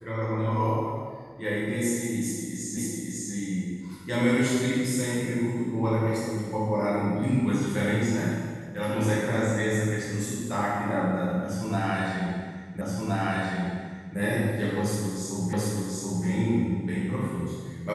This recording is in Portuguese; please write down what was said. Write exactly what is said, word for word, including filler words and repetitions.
gravava na Europa. E aí tem esse, esse, esse, esse, esse... E a Meryl Streep sempre muito boa na questão de incorporar línguas diferentes, né? Ela consegue trazer essa questão do sotaque da, da personagem, da personagem, né? Que algumas coisas são, são bem, bem profundas.